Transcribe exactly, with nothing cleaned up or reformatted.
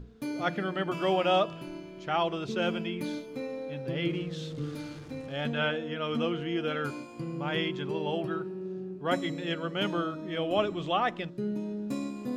I can remember growing up, child of the seventies, in the eighties, and uh, you know, those of you that are my age and a little older, reckon and remember, you know, what it was like in